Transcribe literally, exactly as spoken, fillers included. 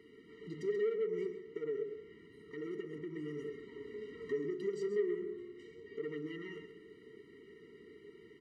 Y estoy alegre por mí, pero alegre también por mi niña. Que hoy lo estoy haciendo bien, pero mañana